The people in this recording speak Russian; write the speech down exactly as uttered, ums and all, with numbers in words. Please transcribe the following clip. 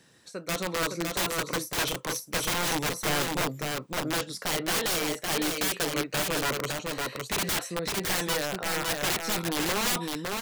Что должно было разлетаться просто даже после даже вот между скандалами и скандалами, как бы должно было просто передаться новостями оперативнее, но